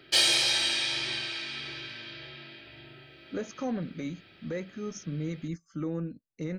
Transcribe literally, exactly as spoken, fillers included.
Less commonly, vehicles may be flown in